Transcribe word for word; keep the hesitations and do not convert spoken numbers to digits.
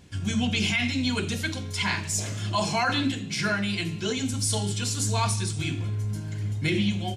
We will be handing you a difficult task, a hardened journey, and billions of souls just as lost as we were. Maybe you won't